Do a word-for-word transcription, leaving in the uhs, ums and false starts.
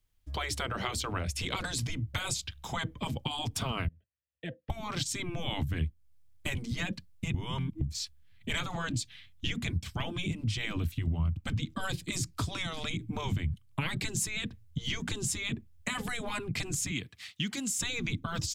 placed under house arrest. He utters the best quip of all time. Eppur si muove. And yet it moves. In other words, you can throw me in jail if you want, but the earth is clearly moving. I can see it. You can see it. Everyone can see it. You can say the earth's